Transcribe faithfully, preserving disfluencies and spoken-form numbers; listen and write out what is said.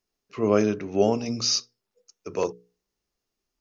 It provided warnings about